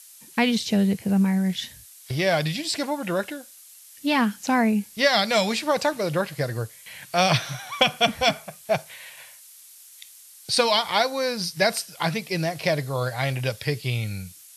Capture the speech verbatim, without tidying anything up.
I just chose it because I'm Irish. Yeah. Did you skip over director? Yeah. Sorry. Yeah. No, we should probably talk about the director category. Uh, so I, I was, that's, I think in that category, I ended up picking